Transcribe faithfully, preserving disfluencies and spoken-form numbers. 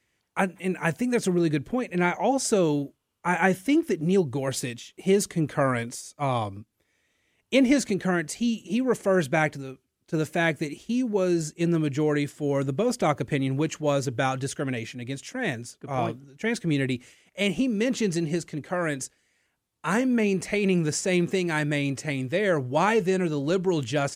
I, and I think that's a really good point. And I also, I, I think that Neil Gorsuch, his concurrence, um, in his concurrence, he he refers back to the to the fact that he was in the majority for the Bostock opinion, which was about discrimination against trans, uh, the trans community. And he mentions in his concurrence, I'm maintaining the same thing I maintained there. Why then are the liberal justices